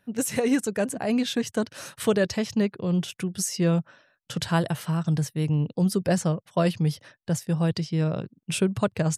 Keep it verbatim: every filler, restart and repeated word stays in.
bisher hier so ganz eingeschüchtert vor der Technik und du bist hier total erfahren. Deswegen umso besser freue ich mich, dass wir heute hier einen schönen Podcast